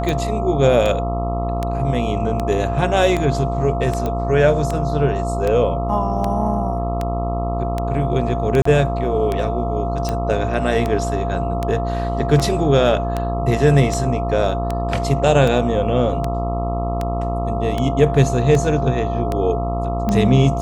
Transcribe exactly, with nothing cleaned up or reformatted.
학교 친구가 한 명이 있는데 하나이글스 프로에서 프로야구 선수를 했어요. 아. 그, 그리고 이제 고려대학교 야구부 거쳤다가 하나이글스에 갔는데 이제 그 친구가 대전에 있으니까 같이 따라가면은 이제 이 옆에서 해설도 해주고 재미있